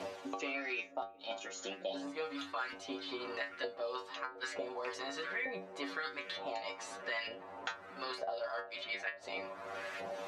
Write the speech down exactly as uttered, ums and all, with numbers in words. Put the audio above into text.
very fun, interesting game. It's going to be fun teaching them both how this game works, and this is very different mechanics than most other R P Gs I've seen.